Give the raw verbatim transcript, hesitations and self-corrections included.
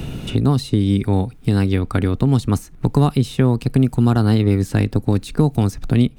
の シーイーオー 柳岡亮と申します。僕は一生客に困らないウェブサイト構築をコンセプトに